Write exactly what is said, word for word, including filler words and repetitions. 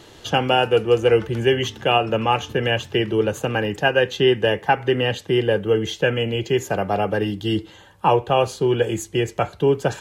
شنبه د دوه زره پنځه ویشت کال د مارچ د میاشتې دولسمه نیټه ده چې د کب د میاشتې له دوه ویشتمې نیټې سره برابرېږي او تاسو له اس پی اس پښتو څخه